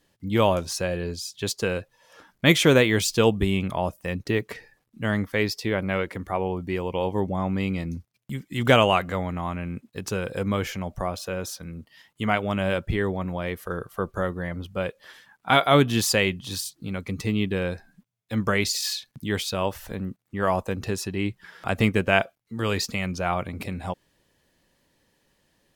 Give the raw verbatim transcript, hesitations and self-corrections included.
you all have said is just to make sure that you're still being authentic during phase two. I know it can probably be a little overwhelming, and you, you've got a lot going on, and it's an emotional process, and you might want to appear one way for, for programs. But I, I would just say, just, you know, continue to embrace yourself and your authenticity. I think that that really stands out and can help.